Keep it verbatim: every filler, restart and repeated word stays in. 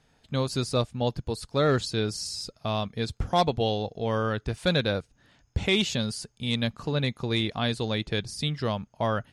diagnosis of multiple sclerosis um, is probable or definitive, patients in a clinically isolated syndrome are